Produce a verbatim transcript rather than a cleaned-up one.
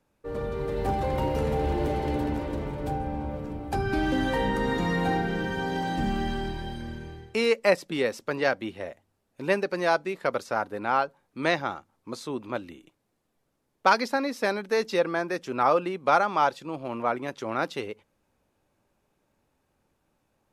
ਇਹ S P S Punjabi ਹੈ। ਲਿੰਦ ਪੰਜਾਬ ਦੀ ਖਬਰਸਾਰ ਦੇ ਨਾਲ ਮੈਂ ਹਾਂ ਮਸੂਦ ਮੱਲੀ। ਪਾਕਿਸਤਾਨੀ ਸੈਨੇਟ ਦੇ ਚੇਅਰਮੈਨ ਦੇ ਚੁਣਾਵ ਲਈ ਬਾਰਾਂ ਮਾਰਚ ਨੂੰ ਹੋਣ ਵਾਲੀਆਂ ਚੋਣਾਂ 'ਚ